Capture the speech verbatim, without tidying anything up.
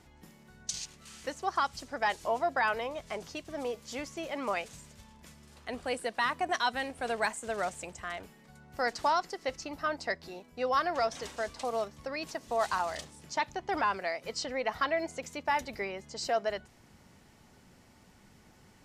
This will help to prevent over-browning and keep the meat juicy and moist. And place it back in the oven for the rest of the roasting time. For a twelve to fifteen pound turkey, you'll want to roast it for a total of three to four hours. Check the thermometer. It should read one hundred sixty-five degrees to show that it's